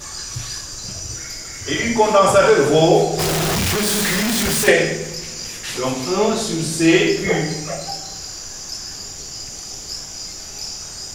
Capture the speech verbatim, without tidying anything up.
Et un condensateur vaut plus Q sur C. Donc un sur C, Q.